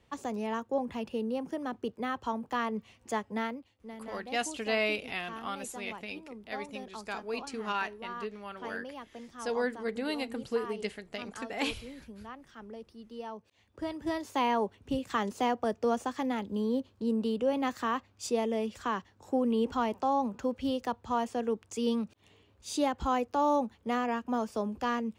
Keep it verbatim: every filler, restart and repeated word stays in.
สัญลักษณ์วงไทเทเนียมขึ้นมาปิดหน้าพร้อมกันจากนั้น yesterday and honestly I think everything just got way too hot and didn't want to work so we're we're doing a completely different thing today ถึงด้านขำเลยทีเดียวเพื่อนๆแซวพี่ขันแซวเปิดตัวซะขนาดนี้ยินดีด้วยนะคะเชียร์เลยค่ะคู่นี้พลอยโต้ง ทู พี กับพลอยสรุปจริงเชียร์พลอยโต้งน่ารักเหมาะสมกัน